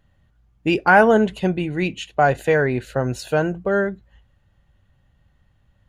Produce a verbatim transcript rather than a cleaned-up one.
The island can be reached by ferry from Svendborg.